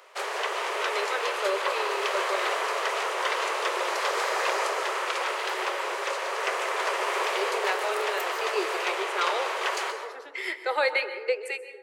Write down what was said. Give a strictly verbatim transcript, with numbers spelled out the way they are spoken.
Nếu mà đi sớm thì ở nhà. Thế thì là coi như là xin nghỉ từ ngày thứ sáu. Tôi định định sinh